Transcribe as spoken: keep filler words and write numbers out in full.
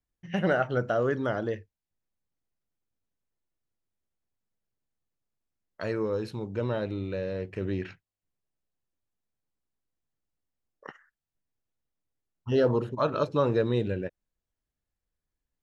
احنا احنا اتعودنا عليه. ايوه، اسمه الجامع الكبير. هي بورسعيد اصلا جميله.